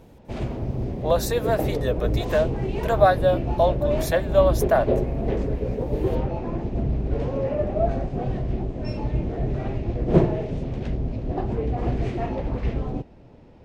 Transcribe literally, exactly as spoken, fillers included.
La seva filla petita treballa al Consell de l'Estat.